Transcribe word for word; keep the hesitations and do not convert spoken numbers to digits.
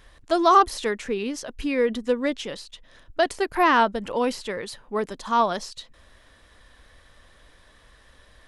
The lobster trees appeared the richest, but the crab and oysters were the tallest.